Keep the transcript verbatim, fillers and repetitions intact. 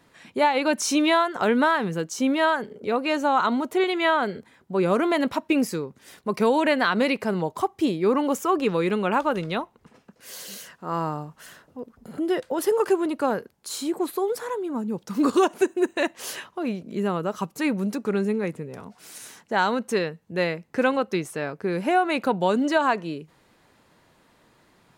야 이거 지면 얼마 하면서 지면 여기에서 안무 틀리면 뭐 여름에는 팥빙수 뭐 겨울에는 아메리카노 뭐 커피 요런 거 쏘기 뭐 이런 걸 하거든요. 아 어, 근데 어 생각해보니까 지고 쏜 사람이 많이 없던 것 같은데 어 이, 이상하다. 갑자기 문득 그런 생각이 드네요. 자 아무튼 네 그런 것도 있어요. 그 헤어 메이크업 먼저 하기.